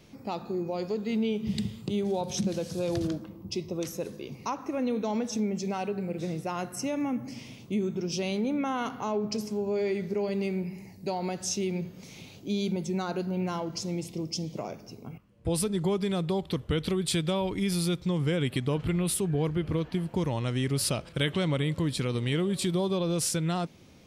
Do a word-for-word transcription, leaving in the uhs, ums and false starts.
Tako i u Vojvodini i uopšte, dakle, u čitavoj Srbiji. Aktivan je u domaćim međunarodnim organizacijama i udruženjima, a učestvovao je i brojnim domaćim i međunarodnim naučnim i stručnim projektima. Poslednjih godina doktor Petrović je dao izuzetno veliki doprinos u borbi protiv koronavirusa, rekla je Marinković Radomirović i dodala da se na